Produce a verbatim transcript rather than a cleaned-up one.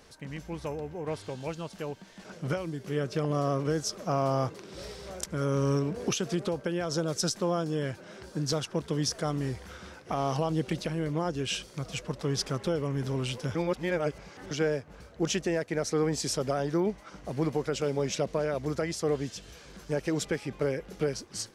Impulzov, obrovskou možnosťou. Veľmi priateľná vec a e, ušetrí to peniaze na cestovanie za športoviskami a hlavne priťahneme mládež na tie športoviská, to je veľmi dôležité. Že určite nejakí nasledovníci sa nájdú a budú pokračovať moji šľapaje a budú takisto robiť nejaké úspechy pre, pre